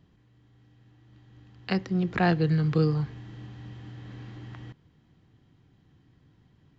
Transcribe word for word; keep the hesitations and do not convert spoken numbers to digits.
это неправильно было